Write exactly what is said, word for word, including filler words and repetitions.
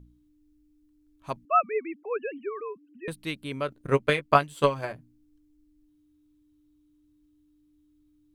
ਹੱਪਾ baby ਭੋਜਨ ਜੋੜੋ ਜਿਸ ਦੀ ਕੀਮਤ ਰੁਪਏ ਪੰਜ ਸੌ ਹੈ।